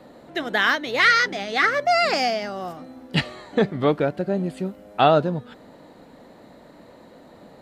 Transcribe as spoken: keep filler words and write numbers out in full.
でもダメ、やめ、やめよ。僕あったかいんですよ。ああ、でも